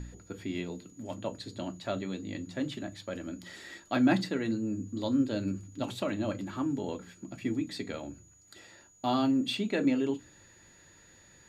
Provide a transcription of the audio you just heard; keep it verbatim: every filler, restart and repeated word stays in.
the field, what doctors don't tell you in the intention experiment. I met her in London, no, sorry, no, in Hamburg a few weeks ago, and she gave me a little